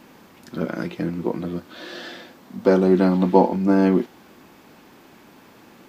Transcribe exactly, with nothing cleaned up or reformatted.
Again, we've got another bellow down the bottom there.